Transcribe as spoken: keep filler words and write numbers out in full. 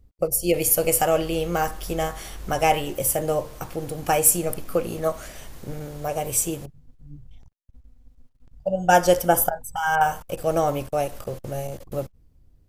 consiglio, visto che sarò lì in macchina, magari essendo appunto un paesino piccolino, mm, magari sì, con un budget abbastanza economico, ecco, come, come-